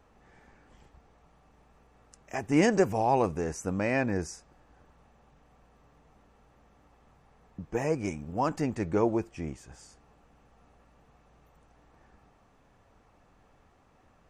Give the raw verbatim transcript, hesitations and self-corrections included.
At the end of all of this, the man is begging, wanting to go with Jesus.